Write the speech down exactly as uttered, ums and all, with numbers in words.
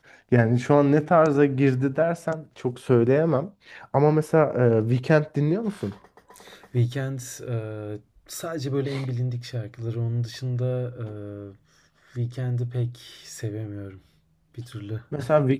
Yani şu an ne tarza girdi dersen çok söyleyemem. Ama mesela e, Weekend dinliyor musun? Weekend eee, sadece böyle en bilindik şarkıları. Onun dışında eee Weekend'i pek sevemiyorum bir türlü. Mesela